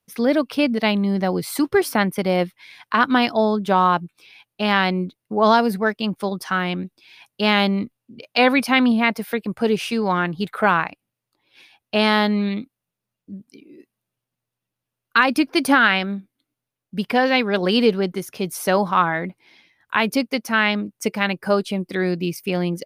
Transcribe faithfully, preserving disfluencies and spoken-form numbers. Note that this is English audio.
this little kid that I knew that was super sensitive at my old job. And while I was working full time, and every time he had to freaking put his shoe on, he'd cry. And I took the time, because I related with this kid so hard, I took the time to kind of coach him through these feelings